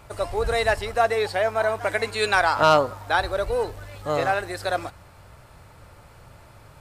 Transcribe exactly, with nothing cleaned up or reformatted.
ఒక కూతురైన సీతాదేవి స్వయంవరం ప్రకటించి ఉన్నారా? దాని కొరకు జనాలను తీసుకురమ్మ.